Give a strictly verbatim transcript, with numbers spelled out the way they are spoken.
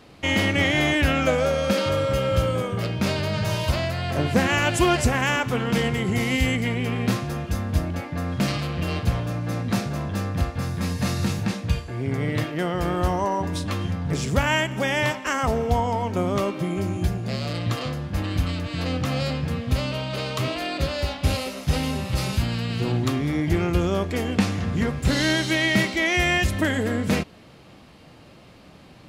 In love, that's what's happening here. In your arms is right where I wanna be. The way you're looking, you're perfect, it's perfect.